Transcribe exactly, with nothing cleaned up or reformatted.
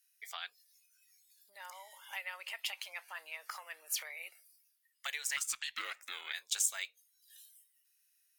You fine? No, I know. We kept checking up on you. Coleman was worried. But it was nice to be back, though, and just, like,